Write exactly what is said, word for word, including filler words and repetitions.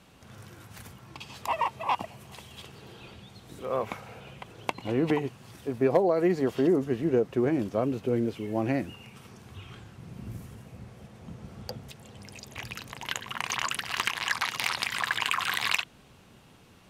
Oh. Now you'd be, it'd be a whole lot easier for you because you'd have two hands. I'm just doing this with one hand.